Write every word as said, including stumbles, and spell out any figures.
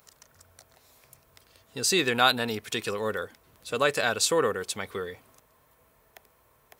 You'll see they're not in any particular order, so I'd like to add a sort order to my query.